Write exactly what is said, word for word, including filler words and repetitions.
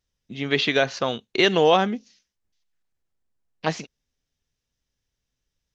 de investigação enorme. Assim,